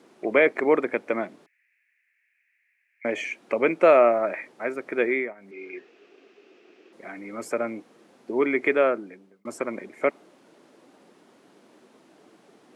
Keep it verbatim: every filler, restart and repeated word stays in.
وباقي الكيبورد كانت تمام. ماشي. طب انت عايزك كده ايه يعني يعني مثلا تقول لي كده ال- مثلا الفرق